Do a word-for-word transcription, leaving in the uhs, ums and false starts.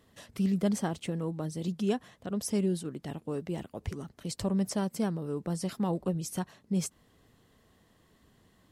დილიდან საარჩევნო უბანზე რიგია და რომ სერიოზული დარღვევები არ ყოფილა. დღის თორმეტ საათზე ამავე უბანზე ხმა უკვე მისცა ნეს